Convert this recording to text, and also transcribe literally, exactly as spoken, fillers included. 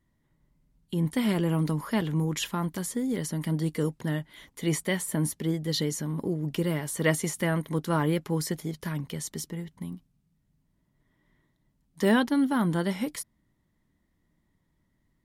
Inte heller om de självmordsfantasier som kan dyka upp när tristessen sprider sig som ogräs, resistent mot varje positiv tankes besprutning. Döden vandrade högst